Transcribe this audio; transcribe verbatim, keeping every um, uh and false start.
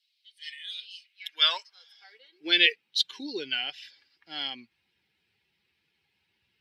It is. Well, when it's cool enough, um,